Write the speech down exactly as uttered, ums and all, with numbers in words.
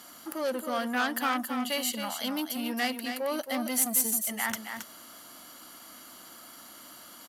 political and non-confrontational, aiming to unite people and businesses in action.